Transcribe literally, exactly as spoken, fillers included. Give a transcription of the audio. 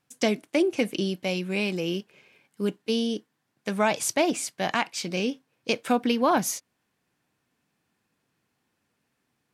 don't think of eBay really would be the right space, but actually it probably was.